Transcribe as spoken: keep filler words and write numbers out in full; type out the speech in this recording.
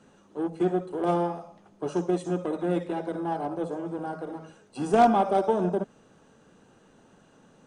वो फिर थोड़ा पशुपेश में पड़ गए, क्या करना, रामदास स्वामी को ना करना, जीजा माता को अंदर